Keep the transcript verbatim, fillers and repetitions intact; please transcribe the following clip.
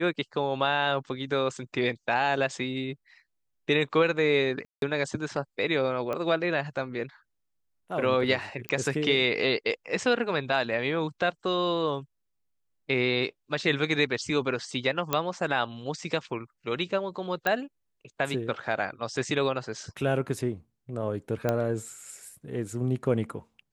que es como más un poquito sentimental, así. Tiene el cover de, de una canción de Soda Stereo, no me acuerdo cuál era también. Ah, bueno, Pero pero ya, el es caso es que que eh, eh, eso es recomendable. A mí me gusta harto eh, Machel Becker Depresivo, pero si ya nos vamos a la música folclórica como, como tal, está sí, Víctor Jara. No sé si lo conoces. claro que sí. No, Víctor Jara es, es un icónico.